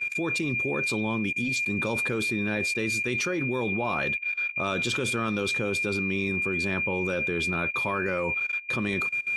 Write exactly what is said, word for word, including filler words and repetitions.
fourteen ports along the east and Gulf Coast of the United States. They trade worldwide. Uh, just because they're on those coasts doesn't mean, for example, that there's not cargo coming